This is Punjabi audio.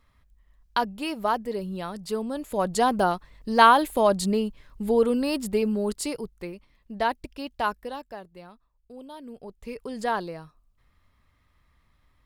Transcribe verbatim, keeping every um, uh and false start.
ਅੱਗੇ ਵਧ ਰਹੀਆਂ ਜਰਮਨ ਫੌਜਾਂ ਦਾ ਲਾਲ ਫੌਜ ਨੇ ਵੋਰੋਨੇਝ ਦੇ ਮੋਰਚੇ ਉੱਤੇ ਡਟ ਕੇ ਟਾਕਰਾ ਕਰਦਿਆਂ ਉਨ੍ਹਾਂ ਨੂੰ ਉੱਥੇ ਉਲਝਾ ਲਿਆ।